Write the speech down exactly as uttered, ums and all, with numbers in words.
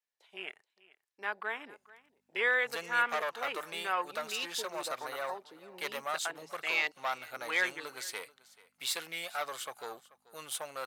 Now, granted, there is a time and a place. You know, you need to read up on the culture. You need to understand where you're बिसोरनि आदर्शखौ उनसंनो